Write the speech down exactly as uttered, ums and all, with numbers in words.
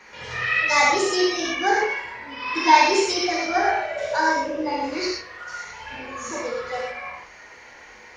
Gadis si libur, gadis si tegur, uh, bulannya sedikit.